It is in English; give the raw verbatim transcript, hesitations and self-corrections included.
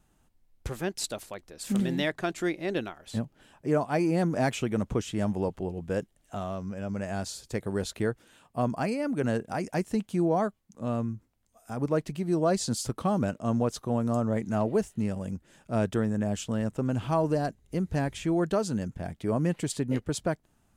prevent stuff like this from mm-hmm. in their country and in ours. You know, you know I am actually going to push the envelope a little bit, um, and I'm going to ask, take a risk here. Um, I am going to, I, I think you are, um, I would like to give you a license to comment on what's going on right now with kneeling uh, during the national anthem and how that impacts you or doesn't impact you. I'm interested in your perspective.